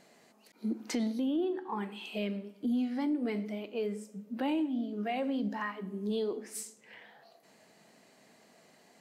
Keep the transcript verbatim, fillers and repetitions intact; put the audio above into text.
To lean on Him even when there is very, very bad news.